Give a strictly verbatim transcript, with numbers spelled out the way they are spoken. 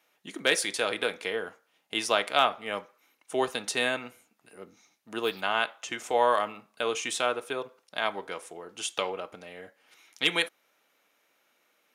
You can basically tell he doesn't care. He's like, oh, you know, fourth and ten, really not too far on L S U side of the field. Ah, we'll go for it. Just throw it up in the air. He went